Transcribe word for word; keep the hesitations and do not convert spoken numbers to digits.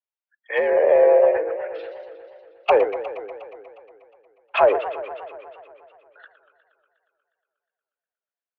えー、はい。はい。